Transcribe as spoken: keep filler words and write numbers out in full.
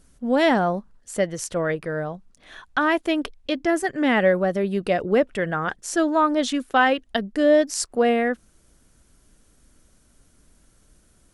"Well," said the Story Girl, "I think it doesn't matter whether you get whipped or not, so long as you fight a good, square